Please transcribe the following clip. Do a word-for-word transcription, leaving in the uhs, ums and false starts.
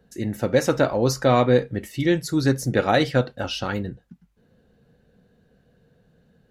in verbesserter Ausgabe mit vielen Zusätzen bereichert erscheinen.